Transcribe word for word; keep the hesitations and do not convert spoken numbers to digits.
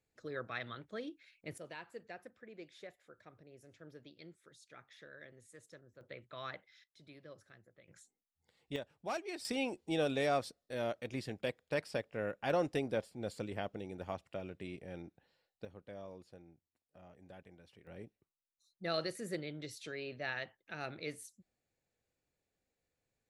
or bi-monthly. And so that's a, that's a pretty big shift for companies in terms of the infrastructure and the systems that they've got to do those kinds of things. Yeah. While we are seeing, you know, layoffs, uh, at least in tech tech sector, I don't think that's necessarily happening in the hospitality and the hotels and uh, in that industry, right? No, this is an industry that um, is